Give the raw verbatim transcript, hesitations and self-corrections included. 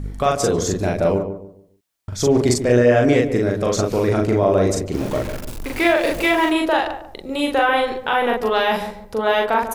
katsellut sit näitä sulkispelejä ja miettinyt, että olisi ollut ihan kiva olla itsekin mukana. Ky- kyllähän niitä, niitä aina tulee, tulee